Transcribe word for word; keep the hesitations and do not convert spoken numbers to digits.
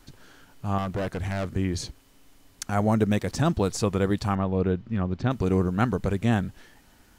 uh, that could have these. I wanted to make a template so that every time I loaded, you know, the template, it would remember. But again,